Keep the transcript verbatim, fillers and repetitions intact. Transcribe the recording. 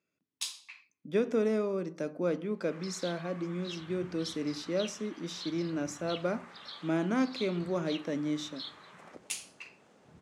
Joto leo litakuwa juu kabisa hadi nyuzi joto Celsius ishirini na saba, maanake mvua haitanyesha.